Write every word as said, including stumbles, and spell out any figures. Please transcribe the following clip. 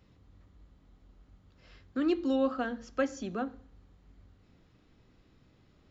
ну неплохо спасибо